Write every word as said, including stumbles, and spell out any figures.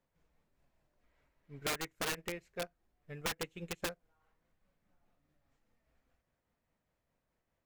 Embroidered front है इसका handwork touching के साथ।